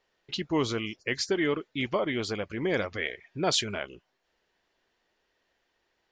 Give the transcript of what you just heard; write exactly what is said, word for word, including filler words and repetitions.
Equipos del exterior y varios de la Primera B Nacional.